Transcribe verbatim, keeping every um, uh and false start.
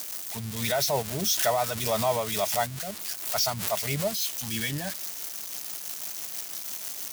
Conduiràs el bus que va de Vilanova a Vilafranca, passant per Ribes, Solivella